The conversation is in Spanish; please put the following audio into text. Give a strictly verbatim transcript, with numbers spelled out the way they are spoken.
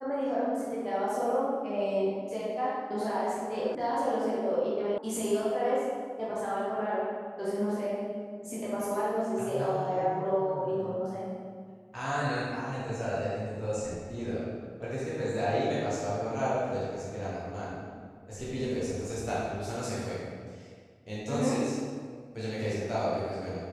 Me dijeron que si te quedabas solo eh, cerca, o sea, si te quedabas solo, ¿cierto? Y te ven- y se iba otra vez, te pasaba algo raro. Entonces no sé si te pasó algo, si, si ahora era Ah. puro grito, no sé. Ah, no, ah, entonces ahora ya tiene todo sentido. Porque es que pues de ahí me pasó algo raro, pero yo pensé que era normal. Es que pille pues, entonces tan, el gusano se fue. Ujú. Entonces, pues yo me quedé sentado y pues bueno.